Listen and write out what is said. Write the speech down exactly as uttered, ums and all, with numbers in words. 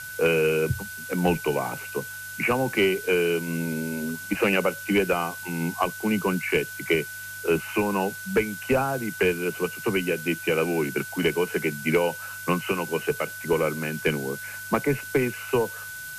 eh, è molto vasto. Diciamo che ehm, bisogna partire da mh, alcuni concetti che eh, sono ben chiari per, soprattutto per gli addetti ai lavori, per cui le cose che dirò non sono cose particolarmente nuove, ma che spesso